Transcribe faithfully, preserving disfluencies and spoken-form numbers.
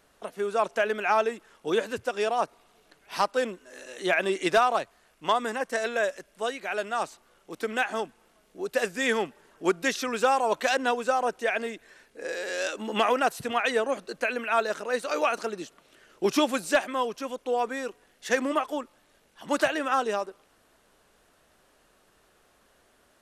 في وزارة التعليم العالي ويحدث تغييرات. حاطين يعني إدارة ما مهنتها إلا تضيق على الناس وتمنعهم وتأذيهم وتدش الوزارة وكأنها وزارة يعني معونات اجتماعية. روح التعليم العالي يا أخي الرئيس أي واحد خليه يدش وتشوف الزحمة وتشوف الطوابير، شيء مو معقول. مو تعليم عالي هذا.